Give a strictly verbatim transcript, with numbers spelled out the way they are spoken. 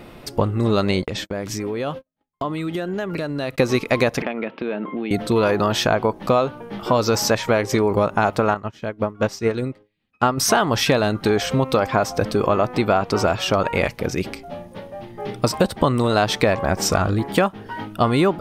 pont nulla négyes verziója, ami ugyan nem rendelkezik egetrengetően új tulajdonságokkal, ha az összes verzióról általánosságban beszélünk, ám számos jelentős motorháztető alatti változással érkezik. Az öt pont nullás kernelt szállítja, ami jobb